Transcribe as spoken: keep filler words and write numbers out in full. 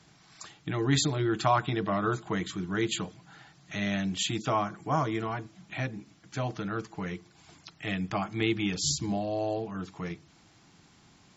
You know, recently we were talking about earthquakes with Rachel, and she thought, wow, you know, I hadn't felt an earthquake, and thought maybe a small earthquake.